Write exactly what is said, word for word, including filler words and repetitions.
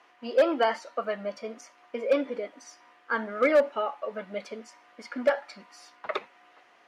The inverse of admittance is impedance, and the real part of admittance is conductance.